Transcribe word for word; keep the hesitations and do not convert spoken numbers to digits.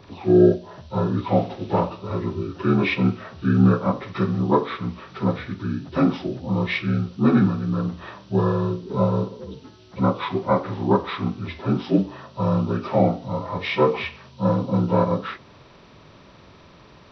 So uh, you can't pull back ahead of the penis, and the mere act of getting an erection can actually be painful. And I've seen many, many men where uh, an actual act of erection is painful and they can't uh, have sex, uh, and that actually